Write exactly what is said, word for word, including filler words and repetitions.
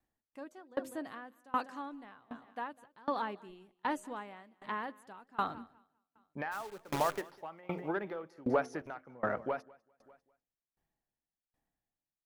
Go to libsyn ads dot com now. That's L I B S Y N ads dot com. Now with the market plumbing, we're going to go to Weston Nakamura. West